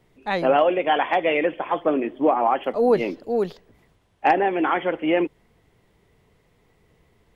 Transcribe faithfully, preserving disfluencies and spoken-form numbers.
ايوه. طب اقول لك على حاجه هي لسه حاصله من اسبوع او عشرة ايام. قول قول. انا من عشرة ايام